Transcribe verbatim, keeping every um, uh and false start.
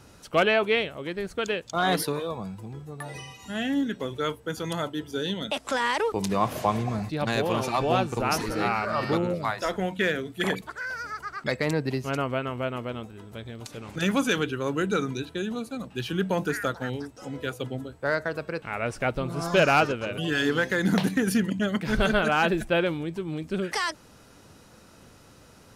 Escolhe aí alguém, alguém tem que escolher. Ah, é, sou eu, mano. Vamos jogar aí. É ele, pô. Ficava pensando no Habibs aí, mano. É claro. Pô, me deu uma fome, mano. Que rapaz, é, vou lançar uma bomba pra vocês aí. Ah, bom. Tá com o quê? O quê? Vai cair no Driz. Vai não, vai não, vai não, vai não, Driz. Não vai cair em você não. Nem você, Vadir, pelo amor de Deus, não deixa cair em você não. Deixa o Lipão testar como, como que é essa bomba aí. Pega a carta preta. Caralho, os caras tão desesperados, velho. E aí vai cair no Driz mesmo. Caralho, esse cara é muito, muito...